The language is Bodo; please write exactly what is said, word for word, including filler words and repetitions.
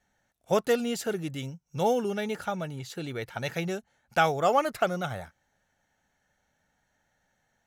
ह'टेलनि सोरगिदिं न' लुनायनि खामानि सोलिबाय थानायखायनो दावरावआनो थानोनो हाया!